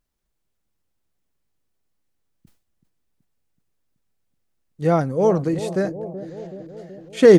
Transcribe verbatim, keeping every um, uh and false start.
Yani orada işte şey